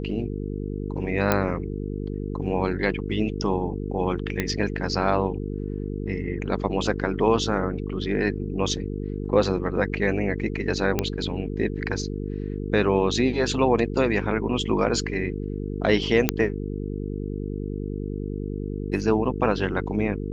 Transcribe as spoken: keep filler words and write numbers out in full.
aquí, comida como el gallo pinto o el que le dicen el casado, eh, la famosa caldosa, o inclusive, no sé, cosas, ¿verdad? Que venden aquí que ya sabemos que son típicas. Pero sí, eso es lo bonito de viajar a algunos lugares que hay gente, es de uno para hacer la comida.